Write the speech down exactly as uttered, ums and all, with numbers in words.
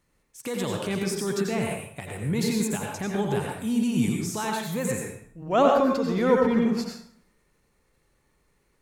Schedule a campus tour today at admissions.temple.edu slash visit. Welcome to the European Boost.